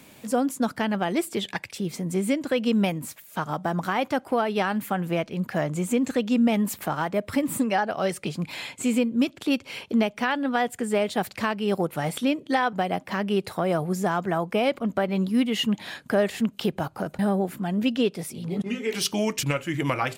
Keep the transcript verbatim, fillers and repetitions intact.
sonst noch karnevalistisch aktiv sind. Sie sind Regimentspfarrer beim Reiterchor Jan von Werth in Köln. Sie sind Regimentspfarrer der Prinzengarde Euskirchen. Sie sind Mitglied in der Karnevalsgesellschaft K G Rot-Weiß-Lindlar, bei der K G Treuer Husar Blau-Gelb und bei den jüdischen Kölschen Kipperköp. Herr Hofmann, wie geht es Ihnen? Mir geht es gut, natürlich immer leicht